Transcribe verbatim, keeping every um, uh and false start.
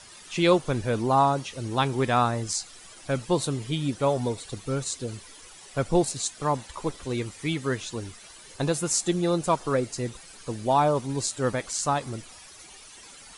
She opened her large and languid eyes. Her bosom heaved almost to bursting. Her pulses throbbed quickly and feverishly, and as the stimulant operated, the wild lustre of excitement